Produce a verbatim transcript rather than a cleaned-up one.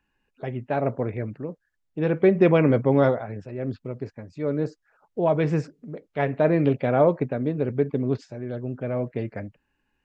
la guitarra, por ejemplo, y de repente, bueno, me pongo a, a ensayar mis propias canciones, o a veces me- cantar en el karaoke también, de repente me gusta salir a algún karaoke y cantar.